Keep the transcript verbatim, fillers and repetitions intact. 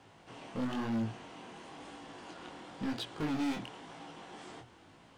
Um, yeah, it's pretty neat.